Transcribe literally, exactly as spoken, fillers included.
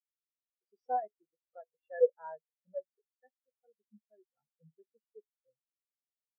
The Society described the show as the most successful television programme in British history.